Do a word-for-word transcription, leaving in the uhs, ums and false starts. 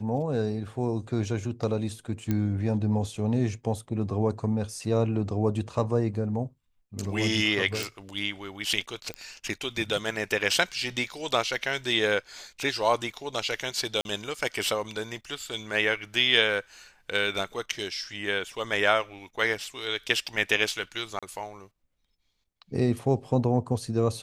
Bon, euh, il faut que j'ajoute à la liste que tu viens de mentionner. Je pense que le droit commercial, le droit du travail également. Le droit du Oui, travail. ex- oui, oui, oui. C'est, écoute, c'est tous des domaines intéressants. Puis j'ai des cours dans chacun des, euh, tu sais, je vais avoir des cours dans chacun de ces domaines-là. Fait que ça va me donner plus une meilleure idée euh, euh, dans quoi que je suis euh, soit meilleur ou quoi, soit qu'est-ce qui m'intéresse le plus dans le fond là. Et il faut prendre en considération